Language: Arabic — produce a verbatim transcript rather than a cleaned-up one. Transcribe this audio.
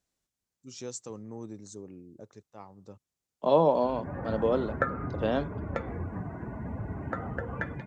السوشي يا اسطى والنودلز والاكل بتاعهم ده. اه اه ما انا بقول لك، انت فاهم.